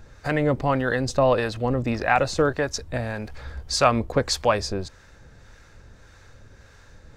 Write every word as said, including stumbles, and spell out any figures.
Depending upon your install is one of these A T A circuits and some quick splices.